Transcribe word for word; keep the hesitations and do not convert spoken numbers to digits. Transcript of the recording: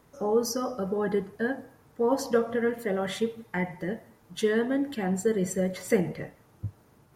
He also awarded a postdoctoral fellowship at the German Cancer Research Center.